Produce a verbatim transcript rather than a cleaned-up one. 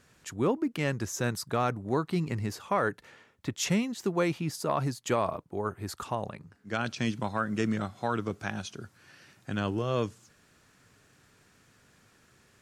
Will began to sense God working in his heart to change the way he saw his job or his calling. God changed my heart and gave me a heart of a pastor. And I love